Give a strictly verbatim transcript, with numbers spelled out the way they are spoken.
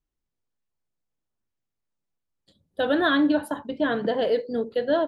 طب انا عندي واحده صاحبتي عندها ابن وكده،